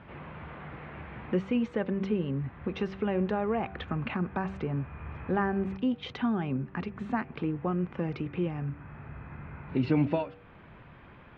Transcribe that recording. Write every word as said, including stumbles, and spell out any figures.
The C seventeen, which has flown direct from Camp Bastion, lands each time at exactly one thirty p m. He's unfortunate.